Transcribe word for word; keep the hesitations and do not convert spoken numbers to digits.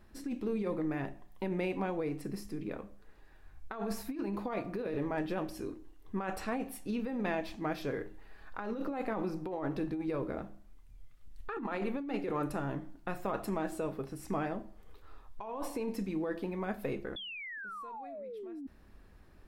blue yoga mat and made my way to the studio. I was feeling quite good in my jumpsuit. My tights even matched my shirt. I looked like I was born to do yoga. I might even make it on time, I thought to myself with a smile. All seemed to be working in my favor. The subway reached my...